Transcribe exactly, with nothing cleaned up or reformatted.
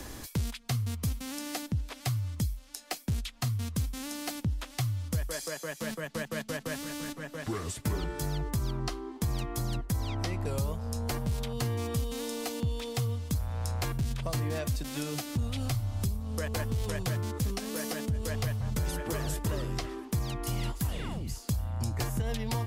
Hey girl, all you have to do press play. Nunca sabe